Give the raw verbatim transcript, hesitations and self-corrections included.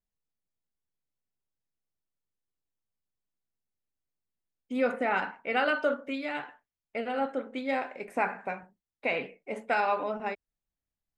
Sí, o sea, era la tortilla, era la tortilla exacta. Ok, estábamos ahí.